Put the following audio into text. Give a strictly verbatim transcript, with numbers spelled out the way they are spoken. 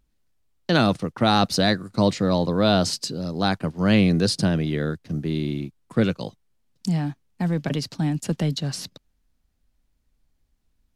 you know, for crops, agriculture, all the rest, uh, lack of rain this time of year can be critical. Yeah, everybody's plants that they just